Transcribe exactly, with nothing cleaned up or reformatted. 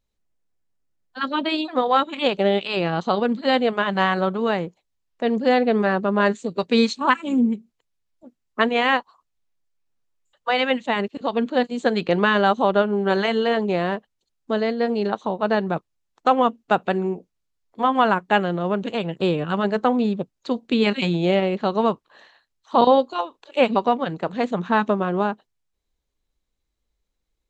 แล้วก็ได้ยินมาว่าพระเอกกับนางเอกอ่ะเขาเป็นเพื่อนกันมานานแล้วด้วยเป็นเพื่อนกันมาประมาณสิบกว่าปีใช่อันเนี้ยไม่ได้เป็นแฟนคือเขาเป็นเพื่อนที่สนิทกันมากแล้วเขาดันมาเล่นเรื่องเนี้ยมาเล่นเรื่องนี้แล้วเขาก็ดันแบบต้องมาแบบเป็นต้องมารักกันอะเนาะมันพระเอกนางเอกอะแล้วมันก็ต้องมีแบบทุกปีอะไรอย่างเงี้ยเขาก็แบบเขาก็พระเอกเขาก็เหมือนกับให้สัมภาษณ์ประมาณว่า